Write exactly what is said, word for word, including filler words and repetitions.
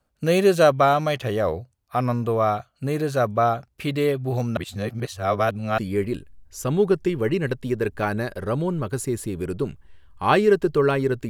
नै रोजा बा मायथाइयाव, आनन्दआ नै रोजा बा फिडे बुहुमनां சமூகத்தை வழிநடத்தியதற்கான ரமோன் மகசேசே விருதும், ஆயிரத்து தொள்ளாயிரத்து